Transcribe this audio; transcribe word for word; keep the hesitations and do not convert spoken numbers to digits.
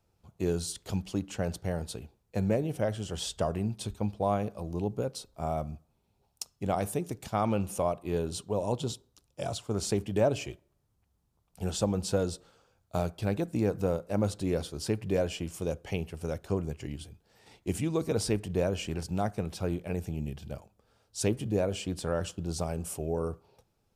is complete transparency. And manufacturers are starting to comply a little bit. Um, you know, I think the common thought is, well, I'll just ask for the safety data sheet. You know, someone says, uh, can I get the, uh, the M S D S or the safety data sheet for that paint or for that coating that you're using? If you look at a safety data sheet, it's not going to tell you anything you need to know. Safety data sheets are actually designed for